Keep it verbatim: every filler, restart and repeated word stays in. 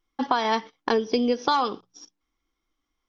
fire and singing songs.